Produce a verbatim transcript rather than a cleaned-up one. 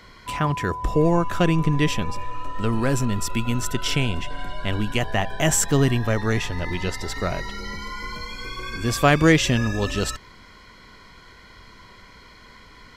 counter poor cutting conditions, the resonance begins to change, and we get that escalating vibration that we just described. This vibration will just